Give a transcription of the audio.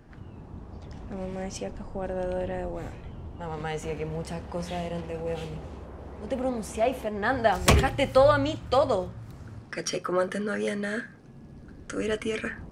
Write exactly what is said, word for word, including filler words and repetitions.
La mamá decía que jugadora era de hueones. La mamá decía que muchas cosas eran de hueones. No te pronunciáis, Fernanda. Me dejaste todo a mí, todo. ¿Cachai? Como antes no había nada. Todo era tierra.